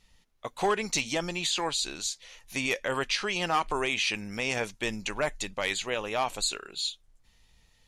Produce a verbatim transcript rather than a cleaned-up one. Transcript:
According to Yemeni sources, the Eritrean operation may have been directed by Israeli officers.